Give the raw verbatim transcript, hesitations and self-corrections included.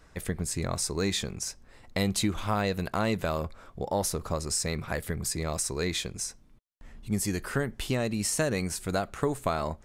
frequency oscillations, and too high of an I value will also cause the same high frequency oscillations. You can see the current P I D settings for that profile